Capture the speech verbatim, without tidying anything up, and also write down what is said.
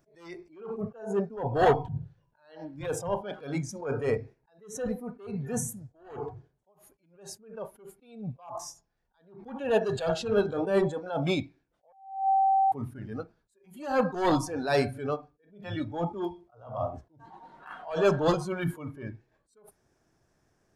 they you know, put us into a boat, and we are some of my colleagues who were there, and they said, if you take this boat for investment of fifteen bucks and you put it at the junction where Ganga and Jamuna meet, fulfilled, you know. So if you have goals in life, you know, let me tell you, go to Allahabad. All your goals will be fulfilled.